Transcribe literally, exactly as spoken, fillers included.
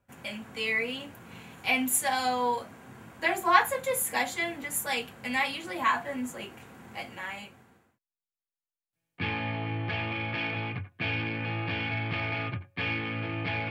in theory. And so there's lots of discussion, just like, and that usually happens like at night.